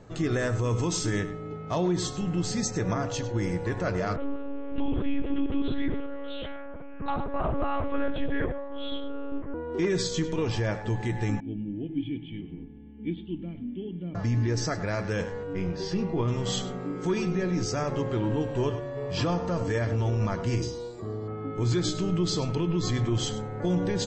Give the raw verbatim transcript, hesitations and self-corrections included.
que leva você ao estudo sistemático e detalhado do livro dos livros, a Palavra de Deus. Este projeto que tem como objetivo estudar toda a Bíblia Sagrada em cinco anos foi idealizado pelo doutor J. Vernon McGee. Os estudos são produzidos com texto